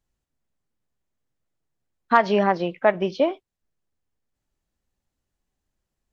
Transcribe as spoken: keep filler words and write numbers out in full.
हाँ जी हाँ जी, कर दीजिए।